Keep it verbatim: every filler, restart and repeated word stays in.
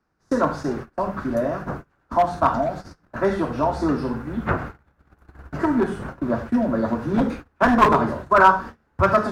c'est lancé. Auriculaire, transparence, résurgence, et aujourd'hui, comme de sous couverture, on va y revenir, Rainbow Warriors. Voilà, présentation.